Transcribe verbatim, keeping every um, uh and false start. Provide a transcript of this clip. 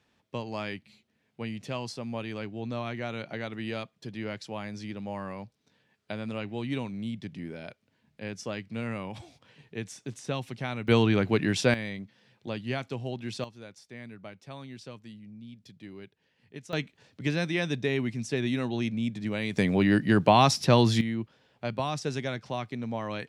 But like when you tell somebody like, well, no, I gotta I gotta be up to do X, Y, and Z tomorrow, and then they're like, well, you don't need to do that. And it's like, no, no, no. It's it's self accountability, like what you're saying. Like you have to hold yourself to that standard by telling yourself that you need to do it. It's like, because at the end of the day, we can say that you don't really need to do anything. Well, your your boss tells you, my boss says I got to clock in tomorrow at